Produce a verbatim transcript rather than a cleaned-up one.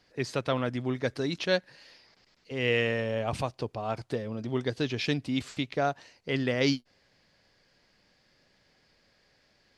è stata una divulgatrice e ha fatto parte, è una divulgatrice scientifica, e lei